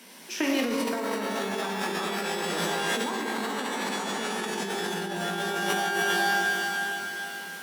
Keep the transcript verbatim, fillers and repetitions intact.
Що міру цікаво.